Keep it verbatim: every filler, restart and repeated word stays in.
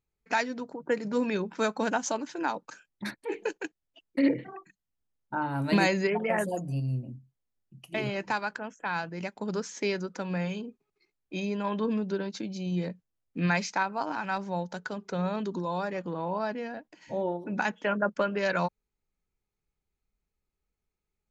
Metade do culto ele dormiu, foi acordar só no final. Ah, mas ele Mas tá ele a- cansadinho. Criança. é, tava cansado, ele acordou cedo também e não dormiu durante o dia. Mas estava lá na volta cantando Glória, Glória, Oh, batendo a pandeirol.